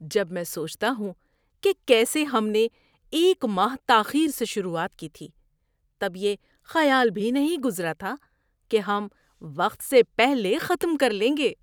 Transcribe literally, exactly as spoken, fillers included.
جب میں سوچتا ہوں کہ کیسے ہم نے ایک ماہ تاخیر سے شروعات کی تھی تب یہ خیال بھی نہیں گزرا تھا کہ ہم وقت سے پہلے ختم کر لیں گے۔